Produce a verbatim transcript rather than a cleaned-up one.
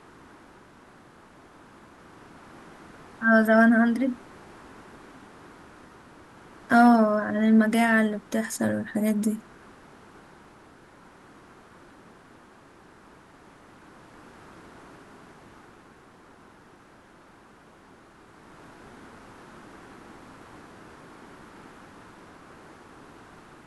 اه ذا مية. اه عن المجاعة اللي بتحصل والحاجات دي.